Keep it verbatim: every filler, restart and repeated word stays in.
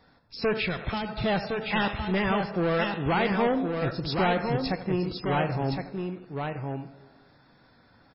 Search your podcast search app now for Ride Home and subscribe to Techmeme Ride Home.